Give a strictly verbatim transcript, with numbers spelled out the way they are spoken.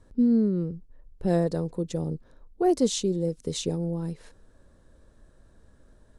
Hmm, purred Uncle John. Where does she live, this young wife?